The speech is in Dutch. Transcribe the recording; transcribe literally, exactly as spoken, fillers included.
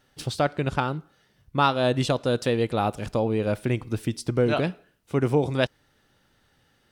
van start kunnen gaan. Maar uh, die zat uh, twee weken later echt alweer uh, flink op de fiets te beuken. Ja. Voor de volgende wedstrijd.